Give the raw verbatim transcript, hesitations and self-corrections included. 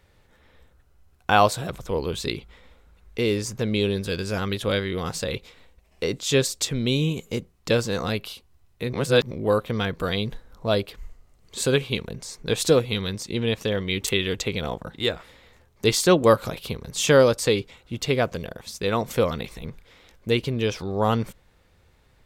I also have with World War Z, is the mutants or the zombies, whatever you want to say. It just, to me, it doesn't, like, it doesn't work in my brain. Like, so they're humans. They're still humans, even if they're mutated or taken over. Yeah. They still work like humans. Sure, let's say you take out the nerves. They don't feel anything. They can just run.